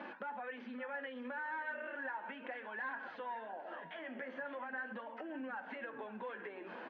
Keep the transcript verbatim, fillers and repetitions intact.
Va Fabricinho, va Neymar, la pica y golazo. Empezamos ganando uno a cero con gol de